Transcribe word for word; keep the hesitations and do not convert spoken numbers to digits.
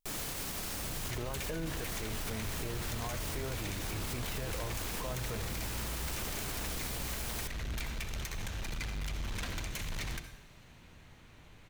Glottal replacement is not purely a feature of consonants.